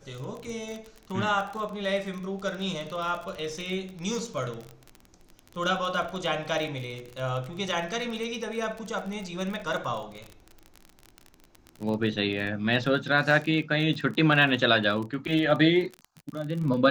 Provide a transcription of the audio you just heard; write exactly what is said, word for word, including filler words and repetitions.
हो कि थोड़ा आपको अपनी लाइफ इम्प्रूव करनी है तो आप ऐसे न्यूज़ पढ़ो, थोड़ा बहुत आपको जानकारी मिले, क्योंकि जानकारी मिलेगी तभी आप कुछ अपने जीवन में कर पाओगे। वो भी सही है। मैं सोच रहा था कि कहीं छुट्टी मनाने चला जाऊं, क्योंकि अभी पूरा दिन मोबाइल